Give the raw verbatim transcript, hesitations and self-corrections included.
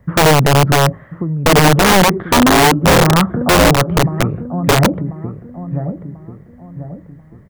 following there is a there is a literally mass of what you say, right? Right? Right?